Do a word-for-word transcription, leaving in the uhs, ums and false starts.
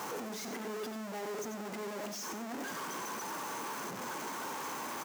Euskalekin baretzen dutela piztina.